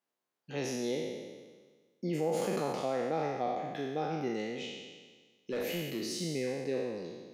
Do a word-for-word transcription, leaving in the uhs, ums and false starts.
Résigné, Yvon fréquentera et mariera plutôt Marie des Neiges, la fille de Siméon d'Hérouville.